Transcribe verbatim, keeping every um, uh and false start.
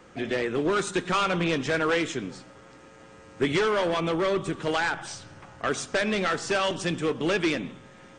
Today, the worst economy in generations, the euro on the road to collapse, are spending ourselves into oblivion,